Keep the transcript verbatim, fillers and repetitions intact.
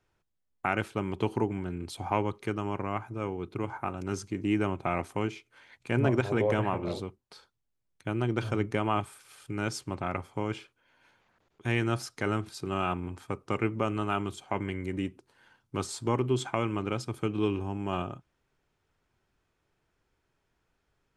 عارف لما تخرج من صحابك كده مرة واحدة وتروح على ناس جديدة ما تعرفهاش، كأنك لا، داخل موضوع الجامعة رخم أوي. بالظبط. كأنك داخل مم. الجامعة في ناس ما تعرفهاش. هي نفس الكلام في ثانوية عامة، فاضطريت بقى ان انا اعمل صحاب من جديد. بس برضو صحاب المدرسة فضلوا اللي هم